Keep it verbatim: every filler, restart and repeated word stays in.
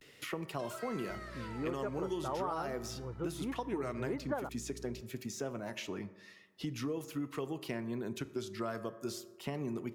from California. And on one of those drives, this was probably around nineteen fifty-six, nineteen fifty-seven actually, he drove through Provo Canyon and took this drive up this canyon that we